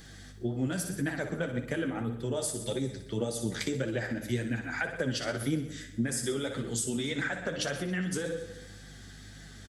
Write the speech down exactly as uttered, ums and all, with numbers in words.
وبمناسبه ان احنا كنا بنتكلم عن التراث وطريقه التراث والخيبه اللي احنا فيها، ان احنا حتى مش عارفين، الناس اللي يقول لك الاصوليين حتى مش عارفين نعمل زي